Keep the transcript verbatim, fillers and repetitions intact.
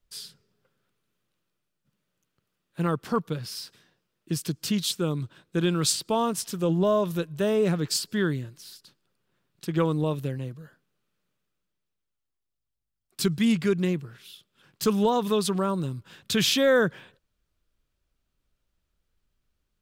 And our purpose is to teach them that in response to the love that they have experienced, to go and love their neighbor. To be good neighbors, to love those around them, to share